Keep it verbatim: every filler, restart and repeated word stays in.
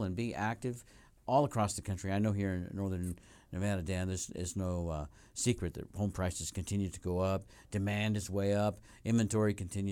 and be active all across the country. I know here in northern Nevada, Dan, this is no uh, secret that home prices continue to go up. Demand is way up. Inventory continues